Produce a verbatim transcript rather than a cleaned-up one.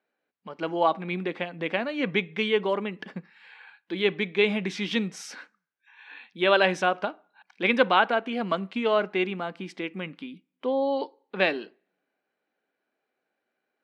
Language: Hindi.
मतलब वो आपने मीम देखा है देखा है ना, ये बिक गई है गवर्नमेंट तो ये बिक गए हैं डिसीजंस, ये वाला हिसाब था। लेकिन जब बात आती है मंकी और तेरी माँ की स्टेटमेंट की, तो वेल